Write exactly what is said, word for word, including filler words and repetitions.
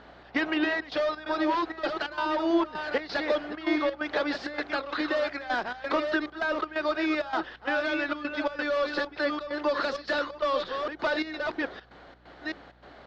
Y en mi lecho de moribundo estará aún ella conmigo, mi camiseta rojinegra, contemplando mi agonía. Me darán el último adiós entre congojas y llantos, mi parienta